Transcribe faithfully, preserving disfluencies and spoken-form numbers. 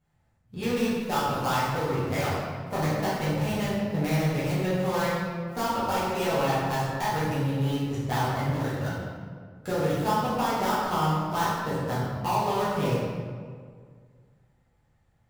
Using Shopify for retail. From accepting payments to managing inventory, Shopify P O S has everything you need to sell in person. Go to shopify dot com slash system, all lowercase.